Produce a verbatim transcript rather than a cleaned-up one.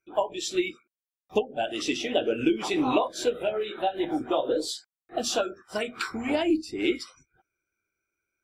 obviously thought about this issue. They were losing lots of very valuable dollars, and so they created